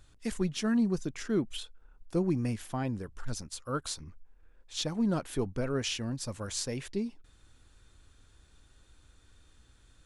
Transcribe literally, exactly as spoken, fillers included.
If we journey with the troops, though we may find their presence irksome, shall we not feel better assurance of our safety?